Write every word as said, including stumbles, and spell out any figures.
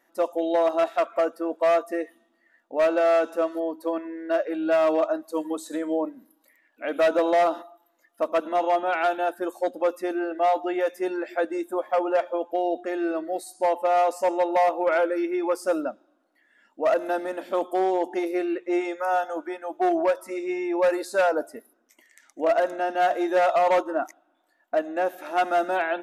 اتقوا الله حق تقاته ولا تموتن إلا وأنتم مسلمون. عباد الله، فقد مر معنا في الخطبة الماضية الحديث حول حقوق المصطفى صلى الله عليه وسلم، وأن من حقوقه الإيمان بنبوته ورسالته، وأننا إذا أردنا أن نفهم معنى